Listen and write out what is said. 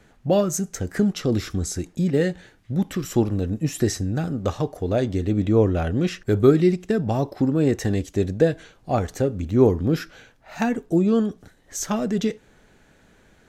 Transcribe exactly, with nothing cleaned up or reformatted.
Bazı takım çalışması ile bu tür sorunların üstesinden daha kolay gelebiliyorlarmış ve böylelikle bağ kurma yetenekleri de artabiliyormuş. Her oyun sadece